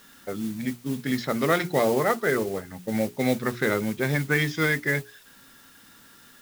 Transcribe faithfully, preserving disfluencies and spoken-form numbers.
utilizando la licuadora, pero bueno, como, como prefieras. Mucha gente dice de que